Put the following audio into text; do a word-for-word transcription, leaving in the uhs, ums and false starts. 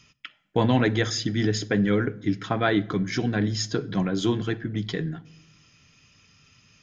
Pendant la guerre civile espagnole, il travaille comme journaliste dans la zone républicaine.